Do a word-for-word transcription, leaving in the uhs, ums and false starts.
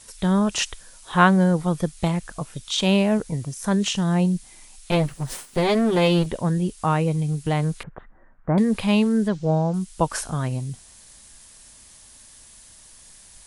starched, hung over the back of a chair in the sunshine, and was then laid on the ironing blanket. Then came the warm box iron.